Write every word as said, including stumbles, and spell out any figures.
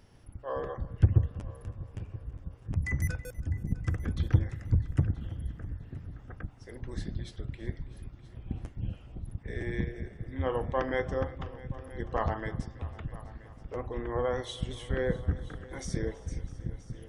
Uh, étudier. C'est une procédure stockée. Et nous n'allons pas mettre de paramètres. Donc on aura juste fait un select.